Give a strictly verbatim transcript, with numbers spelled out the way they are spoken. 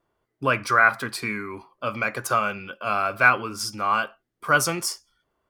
like draft or two of Mechaton, uh, that was not present.